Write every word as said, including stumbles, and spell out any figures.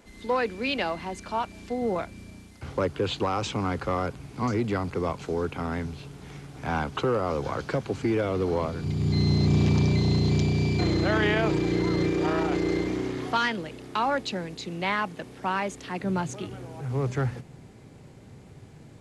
Floyd Reno has caught four. Like this last one I caught, oh, he jumped about four times. Uh, clear out of the water, a couple feet out of the water. There he is. All right. Finally, our turn to nab the prize tiger muskie. We'll try.